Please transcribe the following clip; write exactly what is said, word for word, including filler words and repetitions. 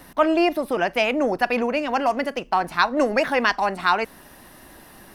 ก็รีบสุดๆแล้วเจ๊หนูจะไปรู้ได้ไงว่ารถมันจะติดตอนเช้าหนูไม่เคยมาตอนเช้าเลย